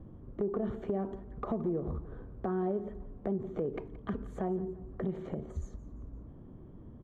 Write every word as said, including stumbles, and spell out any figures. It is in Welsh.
Bywgraffiad cofiwch Baedd Benthyg Atsain Griffiths.